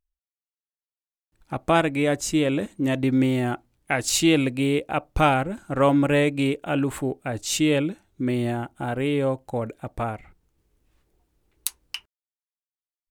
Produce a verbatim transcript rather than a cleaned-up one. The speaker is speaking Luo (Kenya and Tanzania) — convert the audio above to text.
Apar gi achiel nyadi mia achiel gi apar romre gi alufu achiel mia ariyo kod apar.